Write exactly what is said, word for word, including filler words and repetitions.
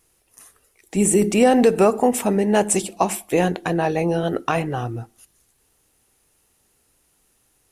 Die sedierende Wirkung vermindert sich oft während einer längeren Einnahme.